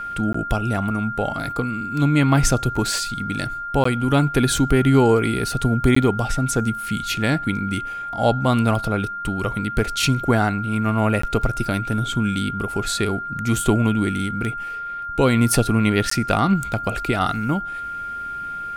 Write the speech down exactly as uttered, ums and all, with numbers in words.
tu parliamone un po', ecco, non mi è mai stato possibile. Poi durante le superiori è stato un periodo abbastanza difficile, quindi ho abbandonato la lettura, quindi per cinque anni non ho letto praticamente nessun libro, forse giusto uno o due libri. Poi ho iniziato l'università da qualche anno